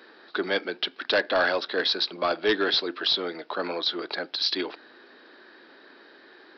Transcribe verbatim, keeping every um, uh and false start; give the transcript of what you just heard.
commitment to protect our healthcare system by vigorously pursuing the criminals who attempt to steal